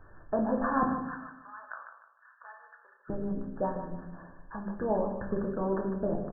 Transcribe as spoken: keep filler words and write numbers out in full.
In his hand brilliant gems, and dwarfed with a golden bit.